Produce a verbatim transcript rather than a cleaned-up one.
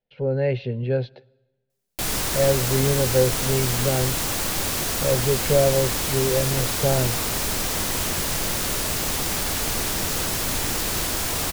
explanation, just as the universe needs none as it travels through endless time.